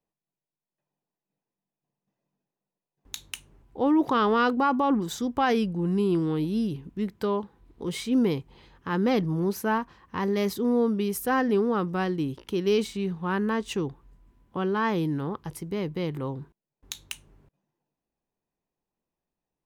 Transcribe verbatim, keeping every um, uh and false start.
Orúkọ àwọn agbábọ́ọ̀lù Super Eagles ni ìwọ̀nyí: Victor Osimhen, Ahmed Musa, Alex Iwobi, Sterling Nwabali, Kelechi Iheanacho, Ola Aina àti bẹ́ẹ̀ bẹ́ẹ̀ lọ.